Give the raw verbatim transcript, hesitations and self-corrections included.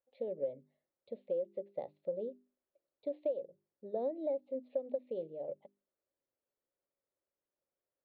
children to fail successfully? To fail, learn lessons from the failure